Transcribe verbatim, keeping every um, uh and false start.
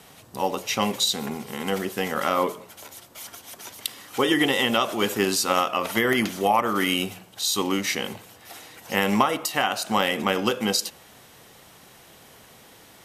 all the chunks and, and everything are out. What you're going to end up with is uh, a very watery solution. And my test, my, my litmus